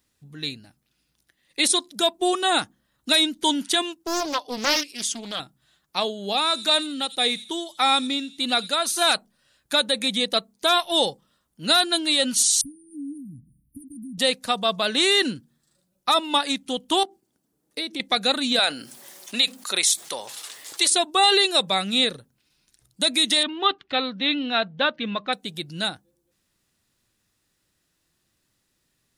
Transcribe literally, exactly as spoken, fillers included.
blina. Isot gapuna, nga inton tiyempo nga umay isuna, awagan na tayto amin tinagasat, kadagijita tao, nga nangayan jay kababalin, ang maitutup, iti pagarian ni Kristo. Ti sabali nga bangir, dagijay mo't kalding nga dati makatigid na.